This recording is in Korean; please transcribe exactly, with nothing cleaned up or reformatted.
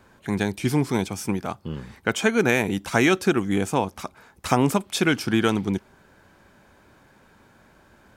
굉장히 뒤숭숭해졌습니다. 음. 그러니까 최근에 이 다이어트를 위해서 다, 당 섭취를 줄이려는 분들이